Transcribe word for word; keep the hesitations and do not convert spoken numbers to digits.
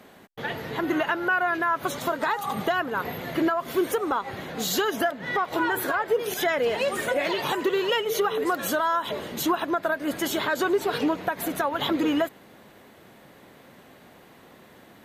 الحمد لله. اما رانا فاش تفرقعات قدامنا كنا واقفين تما الجوج دار باق والناس غاديين في الشارع، يعني الحمد لله اللي شي واحد ما تجراح، شي واحد ما طرات ليه حتى شي حاجه، نيت واحد مول الطاكسي تا هو الحمد لله.